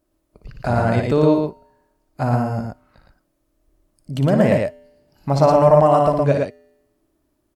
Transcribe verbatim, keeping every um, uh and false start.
uh, itu uh, gimana ya? Masalah normal atau enggak